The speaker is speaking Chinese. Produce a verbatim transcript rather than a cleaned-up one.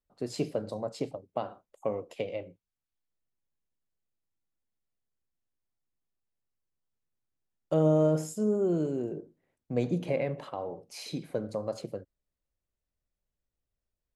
就七分钟到七分半 per km。呃，是每一 km 跑七分钟到七分。